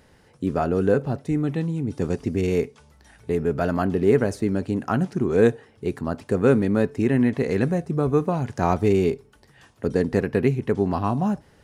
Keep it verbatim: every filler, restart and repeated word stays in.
ඉවලොල පත්වීමට නියමිතව තිබේ. ලේබර් බල මණ්ඩලයේ රැස්වීමකින් අනතුරුව ඒකමතිකව මෙම තීරණයට එළඹ ඇති බව වාර්තා වේ. නොදන් ටෙරටරි හිටපු මහා